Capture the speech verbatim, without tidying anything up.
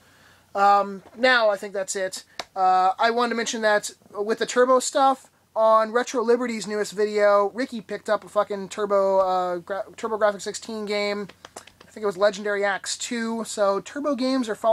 Um, now I think that's it. Uh, I wanted to mention that with the turbo stuff, on Retro Liberty's newest video, Ricky picked up a fucking Turbo uh, Gra TurboGrafx sixteen game. I think it was Legendary Axe two. So Turbo games are following